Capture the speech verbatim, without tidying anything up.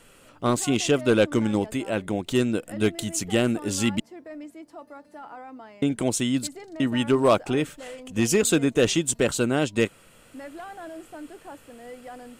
Ancien chef de la communauté algonquine de Kitigan, Zébi, conseiller du Reader Rockcliffe, qui désire se détacher du personnage d'Eric